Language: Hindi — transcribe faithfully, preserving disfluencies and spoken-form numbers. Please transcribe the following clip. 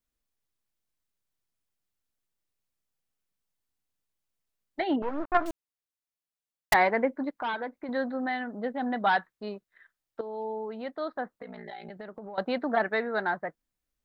नहीं ये सब आएगा, देख तुझे कागज के जो जो मैं जैसे हमने बात की, तो ये तो सस्ते मिल जाएंगे तेरे को बहुत, ये तू घर पे भी बना सकती